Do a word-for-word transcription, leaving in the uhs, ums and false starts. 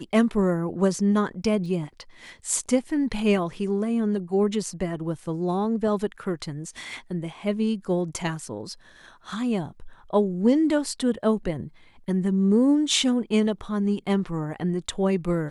The emperor was not dead yet. Stiff and pale, he lay on the gorgeous bed with the long velvet curtains and the heavy gold tassels. High up, a window stood open, and the moon shone in upon the emperor and the toy bird.